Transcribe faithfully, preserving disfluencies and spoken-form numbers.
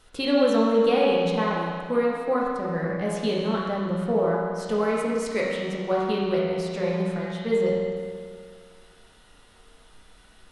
Tito was only gay and chatty, pouring forth to her, as he had not done before, stories and descriptions of what he had witnessed during the French visit.